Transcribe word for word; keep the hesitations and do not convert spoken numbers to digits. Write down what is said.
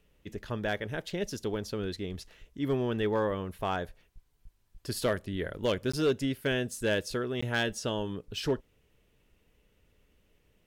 to come back and have chances to win some of those games, even when they were oh and five to start the year. Look, this is a defense that certainly had some short